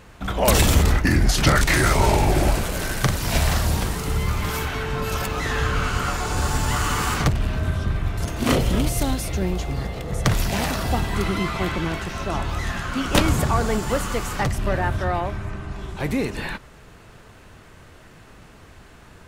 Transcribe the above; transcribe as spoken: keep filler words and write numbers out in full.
Insta-kill. We saw strange markings. Why the fuck didn't you point them out to Shaw? He is our linguistics expert after all. I did.